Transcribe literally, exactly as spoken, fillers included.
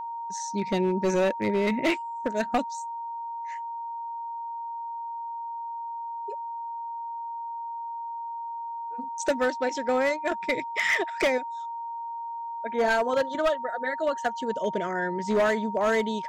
you can visit, maybe, if it helps. It's the first place you're going? Okay. Okay. Okay, yeah, well then, you know what? America will accept you with open arms. You are, you've already